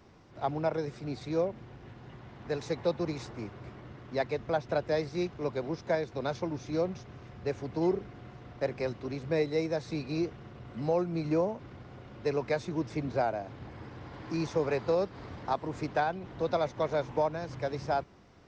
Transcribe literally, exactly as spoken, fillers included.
amb una redefinició del sector turístic. I aquest pla estratègic el que busca és donar solucions de futur perquè el turisme de Lleida sigui molt millor de lo que ha sigut fins ara. I, sobretot, aprofitant totes les coses bones que ha deixat